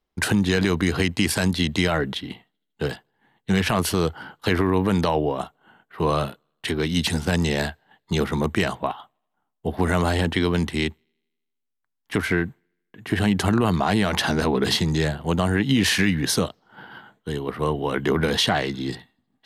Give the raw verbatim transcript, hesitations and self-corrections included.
春节六必黑第三季第二集。对，因为上次黑叔叔问到我说这个疫情三年你有什么变化，我忽然发现这个问题就是就像一团乱麻一样缠在我的心间，我当时一时语塞，所以我说我留着下一集